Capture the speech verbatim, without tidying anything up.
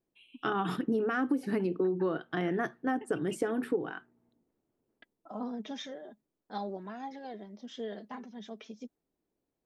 啊，你妈不喜欢你姑姑，哎呀，那那怎么相处啊？呃，就是呃，我妈这个人就是大部分时候脾气。